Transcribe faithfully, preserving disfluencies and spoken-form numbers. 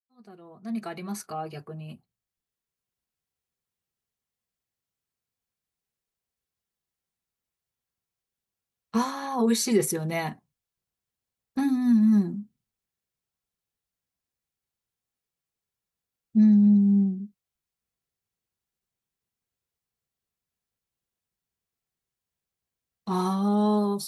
どうだろう、何かありますか？逆に。ああ、美味しいですよね。うんうんうん。うんうんうん。ああ、